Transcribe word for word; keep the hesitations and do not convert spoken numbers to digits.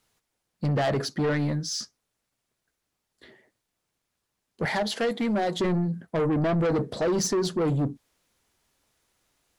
in that experience. Perhaps try to imagine or remember the places where you